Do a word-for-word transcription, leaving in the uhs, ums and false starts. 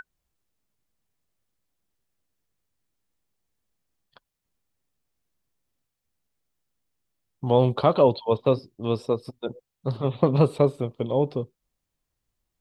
Warum Kackauto? Was hast, was hast du denn? Was hast du denn für ein Auto?